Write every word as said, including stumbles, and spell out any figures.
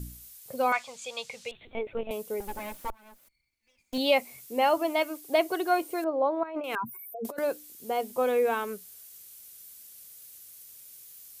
because I reckon Sydney could be potentially heading through the grand final this year. Melbourne, they've they've got to go through the long way now. They've got to they've got to um